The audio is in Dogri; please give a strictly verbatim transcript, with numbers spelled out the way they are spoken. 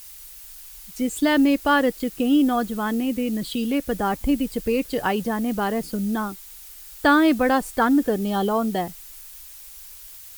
जिसलै में भारत च केईं नौजवानें दे नशीले पदार्थें दी चपेट च आई जाने बारै सुननां तां एह् बड़ा सटन्न करने आह्‌ला होंदा ऐ।